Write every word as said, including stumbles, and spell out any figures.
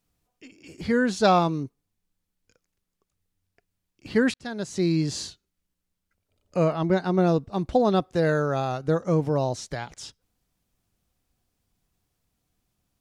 here's um here's Tennessee's. Uh, I'm gonna I'm gonna I'm pulling up their uh, their overall stats.